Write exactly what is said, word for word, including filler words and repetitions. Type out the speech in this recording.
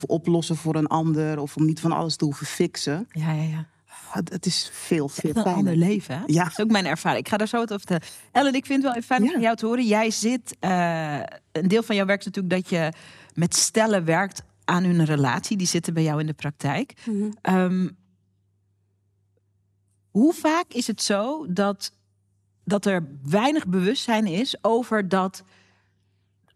oplossen voor een ander. Of om niet van alles te hoeven fixen. Ja, ja, ja. Het, het is veel, veel fijner. Een ander leven, hè? Ja. Dat is ook mijn ervaring. Ik ga daar zo wat over vertellen. Ellen, ik vind het wel even fijn om ja. van jou te horen. Jij zit, uh, een deel van jouw werk is natuurlijk dat je met stellen werkt aan hun relatie. Die zitten bij jou in de praktijk. Mm-hmm. Um, hoe vaak is het zo dat, dat er weinig bewustzijn is over dat